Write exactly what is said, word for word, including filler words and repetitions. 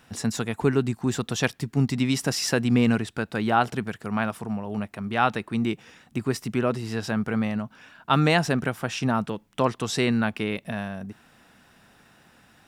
nel senso che è quello di cui sotto certi punti di vista si sa di meno rispetto agli altri, perché ormai la Formula uno è cambiata e quindi di questi piloti si sa sempre meno. A me ha sempre affascinato, tolto Senna che eh,